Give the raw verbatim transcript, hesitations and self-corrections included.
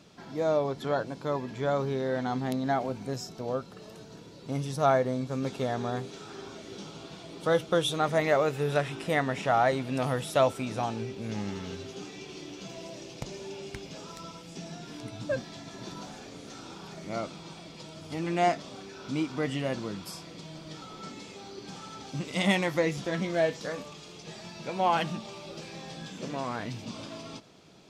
Yo, it's Rat and the Cobra Joe here, and I'm hanging out with this dork. And she's hiding from the camera. First person I've hanged out with who's actually camera shy, even though her selfie's on. Mm. Yep. Internet, meet Bridget Edwards. And her face is turning red. Turn. Come on. Come on.